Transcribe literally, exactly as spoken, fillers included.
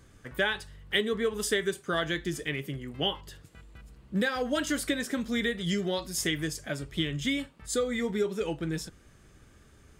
like that, and you'll be able to save this project as anything you want. Now, once your skin is completed, you want to save this as a P N G, so you'll be able to open this.